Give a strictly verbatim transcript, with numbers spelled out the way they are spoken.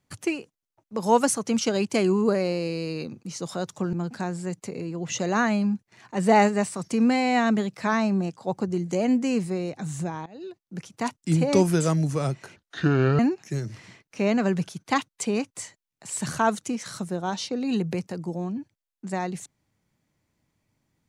רוב הסרטים שראיתי היו, אני זוכרת כל מרכז את ירושלים, אז זה, זה הסרטים האמריקאים, קרוקודיל דנדי ואבל, בכיתה ט'. עם טוב ורע מובהק. כן. כן. כן, אבל בכיתה ט' סחבתי חברה שלי לבית אגרון, זה היה לפני